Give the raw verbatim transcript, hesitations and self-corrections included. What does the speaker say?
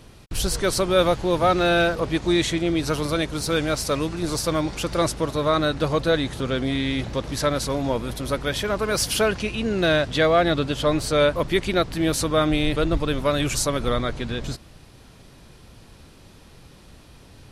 Wszystkie osoby ewakuowane, opiekuje się nimi Zarządzanie Kryzysowe Miasta Lublin, zostaną przetransportowane do hoteli, którymi podpisane są umowy w tym zakresie. Natomiast wszelkie inne działania dotyczące opieki nad tymi osobami będą podejmowane już z samego rana, kiedy